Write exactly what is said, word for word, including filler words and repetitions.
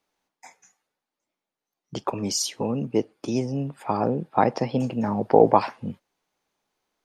Die Kommission wird diesen Fall weiterhin genau beobachten.